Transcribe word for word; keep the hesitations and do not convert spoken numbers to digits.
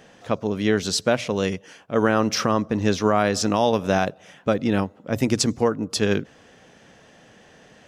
couple of years, especially around Trump and his rise and all of that. But, you know, I think it's important to